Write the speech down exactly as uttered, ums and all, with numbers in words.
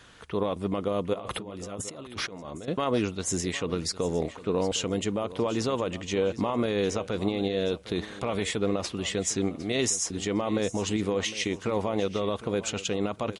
która wymagałaby aktualizacji, ale już ją mamy. Mamy już decyzję środowiskową, którą jeszcze będziemy aktualizować, gdzie mamy zapewnienie tych prawie siedemnastu tysięcy miejsc, gdzie mamy możliwość kreowania dodatkowej przestrzeni na parkingu.